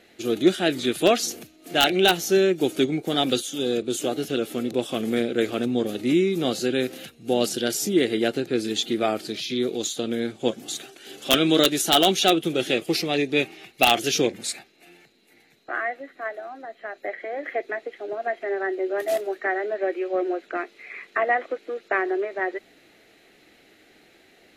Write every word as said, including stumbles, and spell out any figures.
رادیو خلیج فارس. در این لحظه گفتگو میکنم به صورت تلفنی با خانم ریحانه مرادی، ناظر بازرسی هیئت پزشکی و ارتشی استان هرمزگان. خانم مرادی سلام، شبتون بخیر، خوش اومدید به ورزش هرمزگان. با عرض سلام و شب بخیر خدمت شما و شنوندگان محترم رادیو هرمزگان، علل خصوص برنامه ورزش